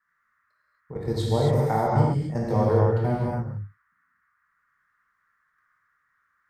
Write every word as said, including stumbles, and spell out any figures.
with his wife Abby and daughter Cameron.